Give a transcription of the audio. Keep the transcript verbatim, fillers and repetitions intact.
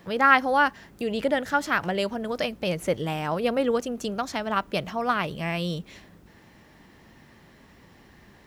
ไม่ได้เพราะว่าอยู่ดีก็เดินเข้าฉากมาเร็วเพราะนึกว่าตัวเองเปลี่ยนเสร็จแล้วยังไม่รู้ว่าจริงๆต้องใช้เวลาเปลี่ยนเท่าไหร่ไง